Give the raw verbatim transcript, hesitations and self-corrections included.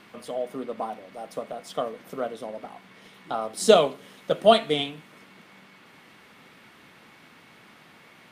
It's all through the Bible. That's what that scarlet thread is all about. Um, so the point being,